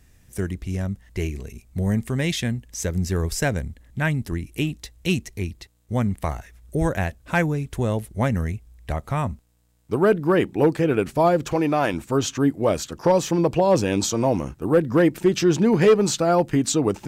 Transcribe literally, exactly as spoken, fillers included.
thirty p m daily. More information, seven oh seven, nine three eight, eight eight one five or at highway twelve winery dot com. The Red Grape, located at five twenty-nine First Street West, across from the Plaza in Sonoma. The Red Grape features New Haven-style pizza with